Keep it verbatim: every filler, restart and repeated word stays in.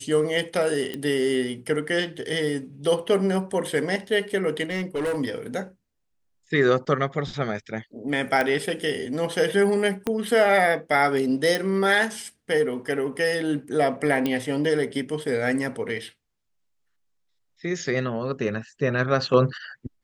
esta de, de creo que eh, dos torneos por semestre que lo tienen en Colombia, ¿verdad? Sí, dos torneos por semestre. Me parece que, no sé, eso es una excusa para vender más, pero creo que el- la planeación del equipo se daña por eso. Sí, sí, no, tienes, tienes razón.